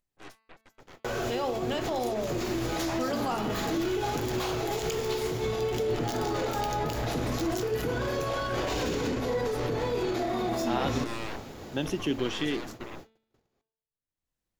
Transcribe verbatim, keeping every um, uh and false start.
내가 원해서 고른 거 아니야? Ah, même si tu es gaucher,